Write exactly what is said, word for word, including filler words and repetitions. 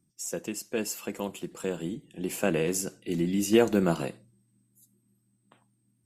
Cette espèce fréquente les prairies, les falaises et les lisières de marais.